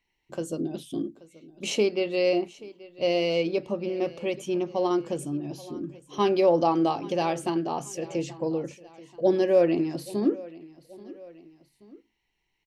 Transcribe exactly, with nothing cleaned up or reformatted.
kazanıyorsun. Bir şeyleri e, yapabilme pratiğini falan kazanıyorsun. Hangi yoldan da gidersen daha stratejik olur. Onları öğreniyorsun.